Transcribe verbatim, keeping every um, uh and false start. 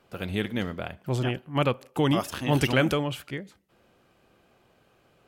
Daar een heerlijk nummer bij. Was een ja. heer... Maar dat kon niet, want de klemtoon was verkeerd.